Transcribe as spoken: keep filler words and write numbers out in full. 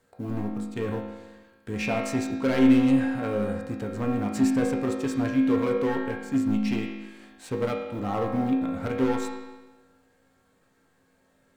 nebo prostě jeho pěšáci z Ukrajiny, ty takzvaní nacisté, se prostě snaží tohleto jaksi zničit, sebrat tu národní hrdost.